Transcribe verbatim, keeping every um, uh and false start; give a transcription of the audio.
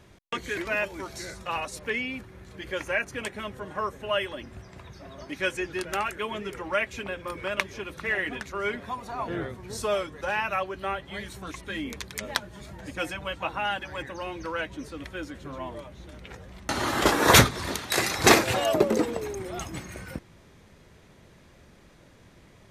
Look at that for uh, speed, because that's going to come from her flailing. Because it did not go in the direction that momentum should have carried it, true? So that I would not use for speed. Because it went behind, it went the wrong direction, so the physics are wrong.